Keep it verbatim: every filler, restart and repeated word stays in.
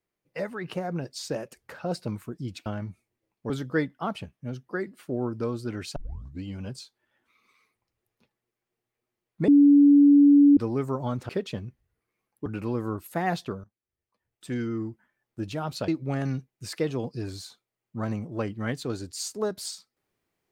every cabinet set custom for each time was a great option. It was great for those that are selling the units. Maybe deliver on time kitchen or to deliver faster to the job site when the schedule is running late, right? So as it slips,